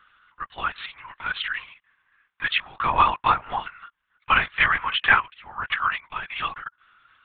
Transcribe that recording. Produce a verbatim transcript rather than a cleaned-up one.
replied Signor Pastrini, that you will go out by one, but I very much doubt you are returning by the other.